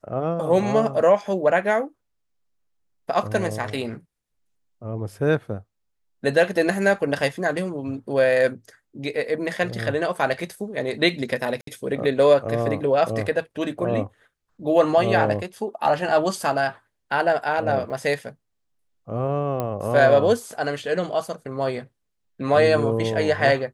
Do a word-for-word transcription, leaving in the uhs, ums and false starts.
اه هم اه راحوا ورجعوا في اكتر من اه ساعتين، اه مسافة. لدرجه ان احنا كنا خايفين عليهم. و... و... ج- ابن خالتي اه خلاني اقف على كتفه، يعني رجلي كانت على كتفه، رجلي اه اللي هو كف رجلي، اه وقفت اه كده بطولي كلي اه جوه الميه على اه كتفه علشان ابص على اعلى اعلى اه مسافه. اه اه فببص انا مش لاقي لهم اثر في الميه، الميه ما فيش اي ايوه. حاجه.